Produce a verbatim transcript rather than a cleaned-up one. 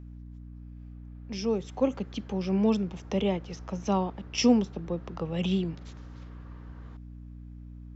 джой сколько типа уже можно повторять я сказала о чем мы с тобой поговорим